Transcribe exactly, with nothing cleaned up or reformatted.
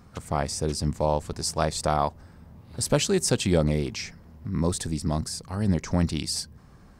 sacrifice that is involved with this lifestyle, especially at such a young age. Most of these monks are in their twenties.